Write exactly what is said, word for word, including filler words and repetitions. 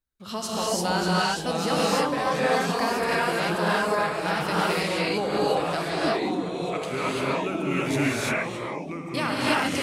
Gast van vandaag, dat is Jan Berger, advocaat en A V G. Ja, ja.